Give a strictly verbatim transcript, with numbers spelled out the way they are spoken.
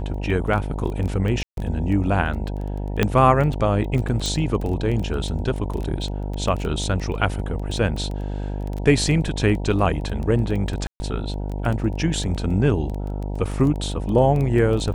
of geographical information in a new land, environed by inconceivable dangers and difficulties, such as Central Africa presents, they seem to take delight in rending to tatters and reducing to nil the fruits of long years of